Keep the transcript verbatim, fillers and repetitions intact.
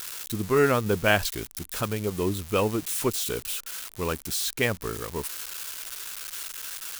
To the bird on the basket, the coming of those velvet footsteps were like the scamper of a